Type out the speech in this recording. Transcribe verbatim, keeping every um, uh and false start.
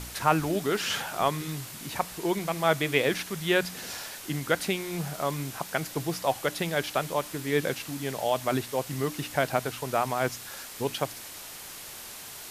total logisch. Ähm, ich habe irgendwann mal B W L studiert in Göttingen, ähm, habe ganz bewusst auch Göttingen als Standort gewählt, als Studienort, weil ich dort die Möglichkeit hatte, schon damals Wirtschafts-